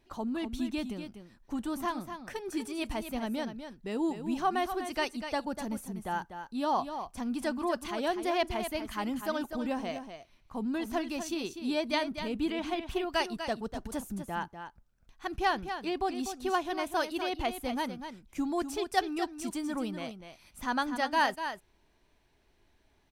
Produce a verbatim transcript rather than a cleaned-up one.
건물 비계 등 구조상 큰 지진이 발생하면 매우 위험할 소지가 있다고 전했습니다. 이어 장기적으로 자연재해 발생 가능성을 고려해 건물 설계 시 이에 대한 대비를 할 필요가 있다고 덧붙였습니다. 한편 일본 이시키와 현에서 일 일 발생한 규모 칠 점 육 지진으로 인해 사망자가